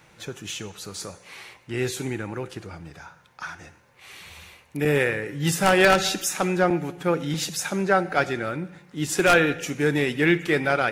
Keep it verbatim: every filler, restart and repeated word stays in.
주시옵소서. 예수님 이름으로 기도합니다. 아멘. 네, 이사야 십삼 장부터 이십삼 장까지는 이스라엘 주변의 열 개 나라